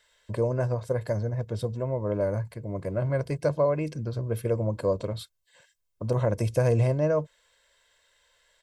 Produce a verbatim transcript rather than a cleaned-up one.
que unas dos, tres canciones de Peso Pluma, pero la verdad es que como que no es mi artista favorito, entonces prefiero como que otros, otros artistas del género.